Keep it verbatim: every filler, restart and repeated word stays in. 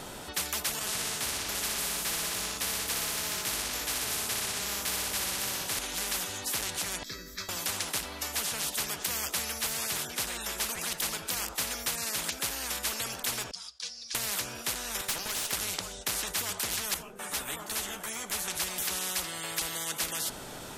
Avec toi je veux plus besoin d'une femme. Maman, t'es ma